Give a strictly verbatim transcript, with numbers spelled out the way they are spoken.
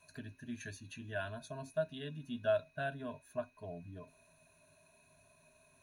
scrittrice siciliana, sono stati editi da Dario Flaccovio.